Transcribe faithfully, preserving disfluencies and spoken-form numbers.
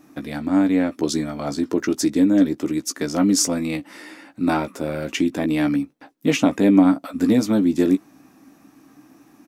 Rádia Mária pozýva vás vypočuť si denné liturgické zamyslenie nad čítaniami. Dnešná téma: dnes sme videli